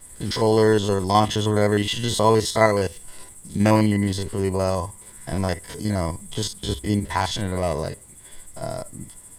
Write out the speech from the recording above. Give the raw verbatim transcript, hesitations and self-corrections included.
controllers or launchers or whatever, you should just always start with knowing your music really well and like, you know, just just being passionate about like uh